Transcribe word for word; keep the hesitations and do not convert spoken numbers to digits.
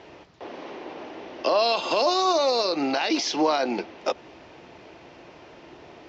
Oh, nice one.